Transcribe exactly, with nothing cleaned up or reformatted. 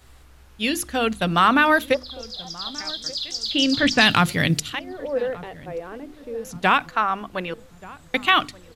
Use code the Mom Hour fifteen percent off your entire order at bionic shoes dot com when you account.